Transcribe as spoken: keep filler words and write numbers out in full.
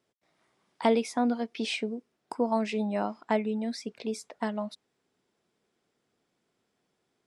Alexandre Pichou court en junior à l'Union cycliste Alençon.